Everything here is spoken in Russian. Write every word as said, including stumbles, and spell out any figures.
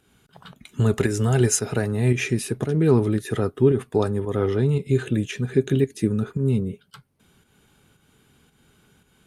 Мы признали сохраняющиеся пробелы в литературе в плане выражения их личных и коллективных мнений.